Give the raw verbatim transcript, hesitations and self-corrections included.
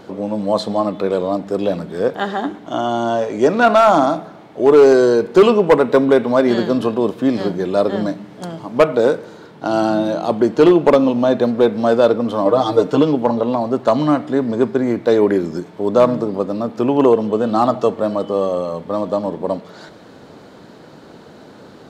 ஒன்றும் மோசமான ட்ரெய்லர்லாம் தெரியல எனக்கு. என்னன்னா ஒரு தெலுங்கு பட டெம்ப்ளேட் மாதிரி இருக்குன்னு சொல்லிட்டு ஒரு ஃபீல் இருக்குது எல்லாருக்குமே. பட்டு அப்படி தெலுங்கு படங்கள் மாதிரி டெம்ப்ளேட் மாதிரி தான் இருக்குன்னு சொன்ன விட அந்த தெலுங்கு படங்கள்லாம் வந்து தமிழ்நாட்டிலேயே மிகப்பெரிய ஹிட்டாகி ஓடி இருக்குது. இப்போ உதாரணத்துக்கு பார்த்தோன்னா தெலுங்குல வரும்போது நானத்தோ பிரேமத்தோ பிரேமத்தான்னு ஒரு படம்,